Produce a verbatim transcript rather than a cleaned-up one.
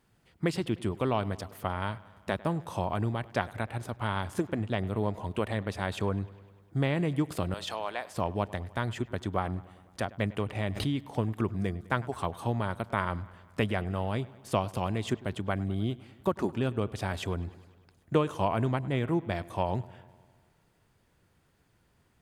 ไม่ใช่จู่ๆก็ลอยมาจากฟ้าแต่ต้องขออนุมัติจากรัฐสภาซึ่งเป็นแหล่งรวมของตัวแทนประชาชนแม้ในยุคสนช.และสว.แต่งตั้งชุดปัจจุบันจะเป็นตัวแทนที่คนกลุ่มหนึ่งตั้งพวกเขาเข้ามาก็ตามแต่อย่างน้อยสสในชุดปัจจุบันนี้ก็ถูกเลือกโดยประชาชนโดยขออนุมัติในรูปแบบของ